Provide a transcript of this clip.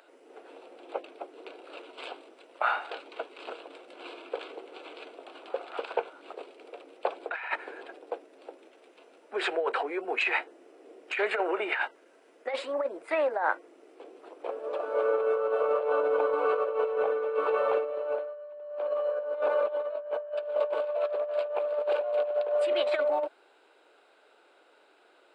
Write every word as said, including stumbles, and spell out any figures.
为什么我头晕目眩，全身无力啊？那是因为你醉了。启禀圣姑。